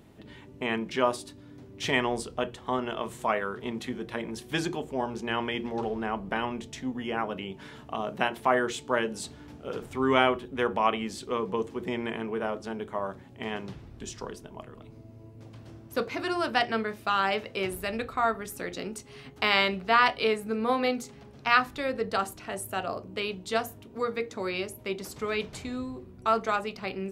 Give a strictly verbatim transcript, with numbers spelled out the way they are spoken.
and just channels a ton of fire into the Titan's physical forms, now made mortal, now bound to reality. Uh, that fire spreads uh, throughout their bodies, uh, both within and without Zendikar, and destroys them utterly. So pivotal event number five is Zendikar Resurgent, and that is the moment after the dust has settled. They just were victorious. They destroyed two Eldrazi Titans